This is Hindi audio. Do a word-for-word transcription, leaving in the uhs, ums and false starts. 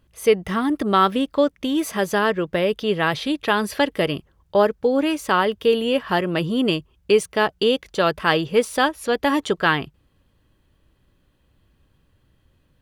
सिद्धांत मावी को तीस हज़ार रुपये की राशि ट्रांसफ़र करें और पूरे साल के लिए हर महीने इसका एक चौथाई हिस्सा स्वतः चुकाएं।